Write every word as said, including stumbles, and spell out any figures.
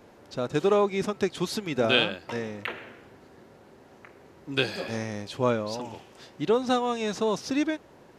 자, 되돌아오기 선택 좋습니다. 네. 네. 네. 네, 좋아요. 성공. 이런 상황에서 쓰리백